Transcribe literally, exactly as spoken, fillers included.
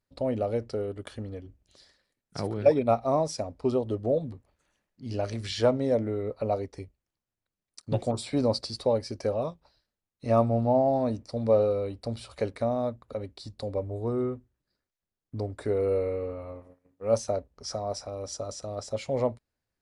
temps, il arrête euh, le criminel. Ah Sauf que là, ouais. il y en a un, c'est un poseur de bombes, il n'arrive jamais à le, à l'arrêter. Donc on le suit dans cette histoire, et cetera. Et à un moment, il tombe, euh, il tombe sur quelqu'un avec qui il tombe amoureux. Donc euh, là, ça, ça, ça, ça, ça, ça change un peu.